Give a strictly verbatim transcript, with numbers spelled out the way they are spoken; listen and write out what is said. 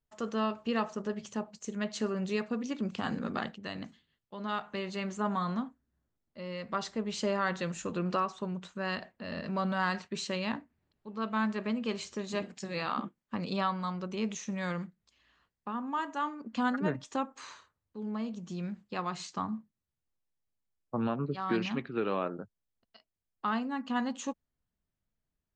haftada bir haftada bir kitap bitirme challenge'ı yapabilirim kendime belki de hani ona vereceğim zamanı e, başka bir şeye harcamış olurum daha somut ve e, manuel bir şeye. Bu da bence beni geliştirecektir ya hani iyi anlamda diye düşünüyorum. Ben madem kendime bir Yani kitap bulmaya gideyim yavaştan tamamdır. yani Görüşmek üzere o halde. aynen kendine çok